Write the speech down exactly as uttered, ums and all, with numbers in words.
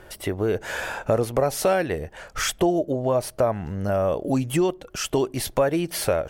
вы разбросали, что у вас там уйдет, что испарится,